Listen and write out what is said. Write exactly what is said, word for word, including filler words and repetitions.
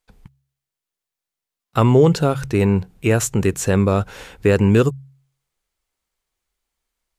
Am Montag, den ersten Dezember, werden Mirko